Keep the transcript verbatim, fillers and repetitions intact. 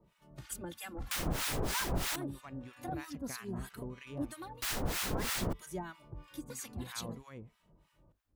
Smaltiamoวันหยุดราชการรู้เรื่องdomani posiamo chissà se chi ci